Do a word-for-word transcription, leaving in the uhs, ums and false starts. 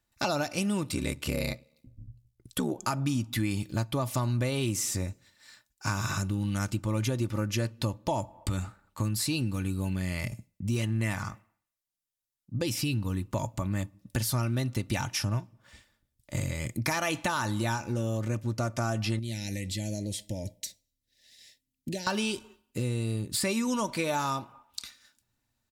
Allora è inutile che tu abitui la tua fanbase ad una tipologia di progetto pop con singoli come D N A. Bei singoli pop, a me personalmente piacciono. Eh, Cara Italia l'ho reputata geniale già dallo spot. Gali, eh, sei uno che ha